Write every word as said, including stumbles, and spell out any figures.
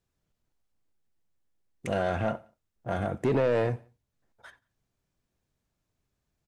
Ajá, ajá. Tiene,